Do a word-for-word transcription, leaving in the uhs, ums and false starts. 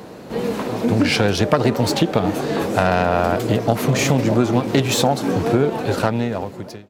Donc je n'ai pas de réponse type euh, et en fonction du besoin et du centre, on peut être amené à recruter.